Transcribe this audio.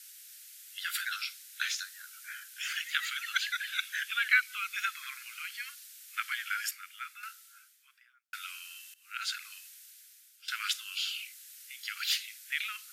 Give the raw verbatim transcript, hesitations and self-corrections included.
Για φέτος, εντάξει τα νιάτα. Για φέτος. Να κάνει το αντίθετο δρομολόγιο, να πάει δηλαδή στην Ατλάντα, ότι αν ο Ράσελ, ο σεβαστός ή και όχι Δήλο,